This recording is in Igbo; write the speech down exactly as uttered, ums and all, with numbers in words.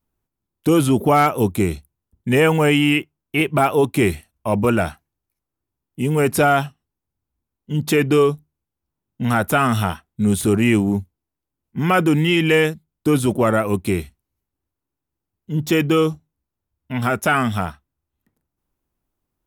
tozukwa oke na-enweghị ịkpa oke ọbụla, inweta nchedo nhatanha n'usoro iwu. Mmadụ niile tozukwara oke, nchedo nhatanha